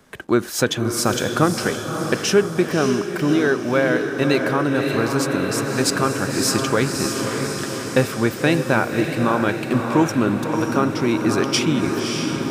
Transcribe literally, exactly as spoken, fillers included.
with such and such a country, it should become clear where in the economy of resistance this contract is situated. If we think that the economic improvement of the country is achieved